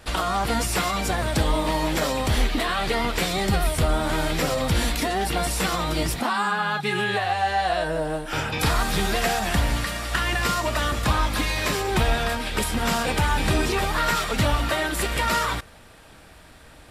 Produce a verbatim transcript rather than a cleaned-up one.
All the songs I don't know, now you're in the front row, 'cause my song is popular. Popular, I know about popular. It's not about who you are or your